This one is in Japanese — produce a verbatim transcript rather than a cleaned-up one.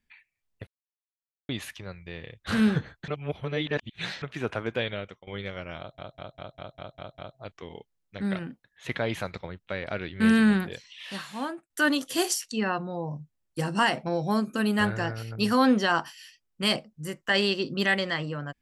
やっぱり好きなんで、うん。これもうなぎらのピザ食べたいなとか思いながら、あ、あ、あ、あ、あ、あ、あと、なんか、うん。世界遺産とかもいっぱいあるイメージなうん。いんで。や、本当に景色はもう、やばい。もう本当にうなんか、日ーん。本じゃ、ね、絶対見られないような